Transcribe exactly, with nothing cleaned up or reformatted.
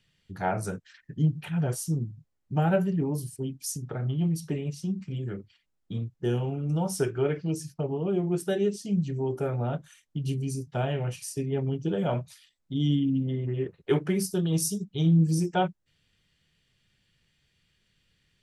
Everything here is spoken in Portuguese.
em casa. E, cara, assim, maravilhoso. Foi, assim, para mim, uma experiência incrível. Então, nossa, agora que você falou, eu gostaria sim de voltar lá e de visitar, eu acho que seria muito legal. E eu penso também, assim, em visitar.